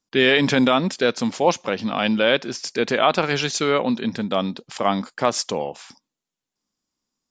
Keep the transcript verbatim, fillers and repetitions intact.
Der Intendant, der zum Vorsprechen einlädt, ist der Theaterregisseur und Intendant Frank Castorf.